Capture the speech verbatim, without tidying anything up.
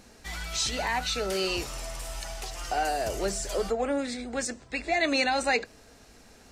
she actually uh, was the one who was a big fan of me, and I was like,